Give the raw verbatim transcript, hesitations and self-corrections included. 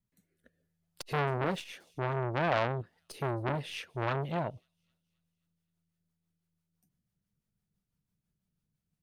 To wish one well, to wish one ill.